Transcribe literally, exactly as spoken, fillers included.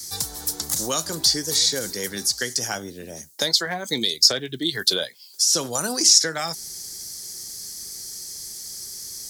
Welcome to the show, David. It's great to have you today. Thanks for having me. Excited to be here today. So why don't we start off?